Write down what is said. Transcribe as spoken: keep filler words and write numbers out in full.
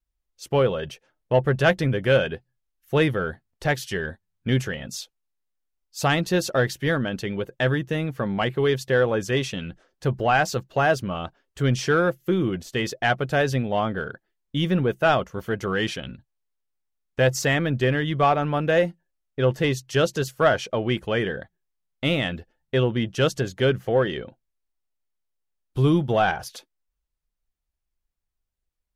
Spoilage, while protecting the good, flavor, texture, nutrients. Scientists are experimenting with everything from microwave sterilization to blasts of plasma to ensure food stays appetizing longer, even without refrigeration. That salmon dinner you bought on Monday? It'll taste just as fresh a week later. And it'll be just as good for you. Blue Blast.